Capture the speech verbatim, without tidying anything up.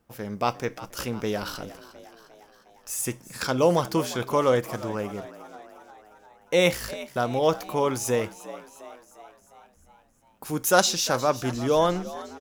ואמבפה פותחים ביחד. זה חלום רטוב של כל אוהד כדורגל. איך, למרות כל זה, קבוצה ששווה ביליון